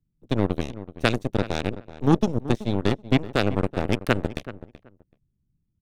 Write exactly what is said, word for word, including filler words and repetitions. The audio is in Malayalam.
ഇതിനൊടുവിൽ ചലച്ചിത്രകാരൻ മുതുമുത്തശ്ശിയുടെ പിൻതലമുറക്കാരെ കണ്ടെത്തി.